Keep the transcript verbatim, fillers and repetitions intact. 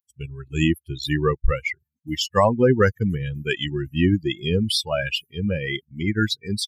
has been relieved to zero pressure. We strongly recommend that you review the M slash M A Meters Institute